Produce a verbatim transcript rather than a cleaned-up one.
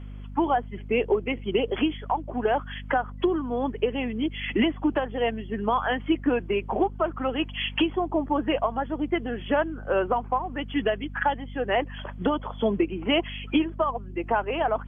pour assister au défilé riche en couleurs, car tout le monde est réuni, les scouts algériens musulmans ainsi que des groupes folkloriques qui sont composés en majorité de jeunes euh, enfants vêtus d'habits traditionnels. D'autres sont déguisés, ils forment des carrés alors